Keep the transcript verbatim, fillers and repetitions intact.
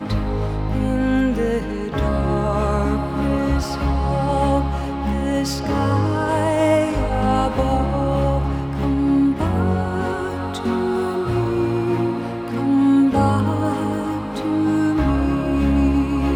In the darkness of the sky above, come back to me, come back to me.